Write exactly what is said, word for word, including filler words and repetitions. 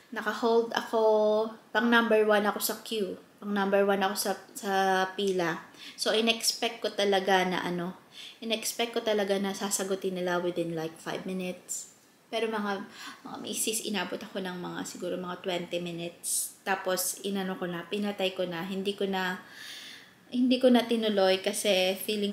Naka-hold ako, pang number one ako sa queue. Pang number one ako sa, sa pila. So, in-expect ko talaga na ano, in-expect ko talaga na sasagutin nila within like five minutes. Pero mga, mga misis, inabot ako ng mga siguro mga twenty minutes. Tapos, inano ko na, pinatay ko na, hindi ko na, hindi ko na tinuloy kasi feeling